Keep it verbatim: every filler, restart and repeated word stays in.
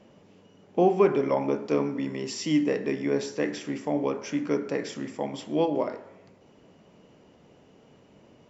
Over the longer term we may see that the U S tax reform will trigger tax reforms worldwide